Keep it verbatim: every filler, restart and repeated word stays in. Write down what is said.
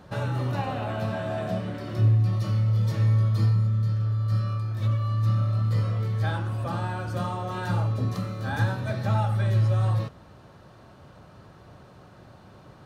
Campfire's all out and the coffee's all